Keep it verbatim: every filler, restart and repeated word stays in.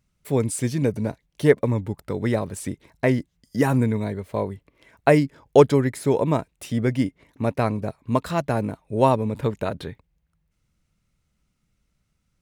Phone ꯁꯤꯖꯤꯟꯅꯗꯨꯅ ꯀꯦꯕ ꯑꯃ book ꯇꯧꯕ ꯌꯥꯕꯁꯤ ꯑꯩ ꯌꯥꯝꯅ ꯅꯨꯡꯉꯥꯏꯕ ꯐꯥꯎꯏ꯫ ꯑꯩ ꯑꯣꯇꯣ-ꯔꯤꯛꯁꯣ ꯑꯃ ꯊꯤꯕꯒꯤ ꯃꯇꯥꯡꯗ ꯃꯈꯥ ꯇꯥꯅ ꯋꯥꯕ ꯃꯊꯧ ꯇꯥꯗ꯭ꯔꯦ꯫